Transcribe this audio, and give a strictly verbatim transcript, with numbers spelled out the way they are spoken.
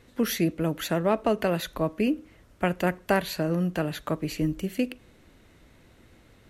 És possible observar pel telescopi per tractar-se d'un telescopi científic.